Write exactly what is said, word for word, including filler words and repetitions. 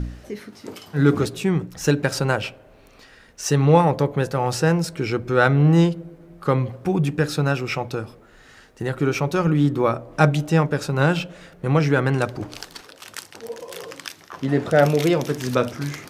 C'est foutu. Le costume, c'est le personnage. C'est moi, en tant que metteur en scène, ce que je peux amener comme peau du personnage au chanteur. C'est-à-dire que le chanteur, lui, il doit habiter un personnage, mais moi, je lui amène la peau. Il est prêt à mourir, en fait, il se bat plus.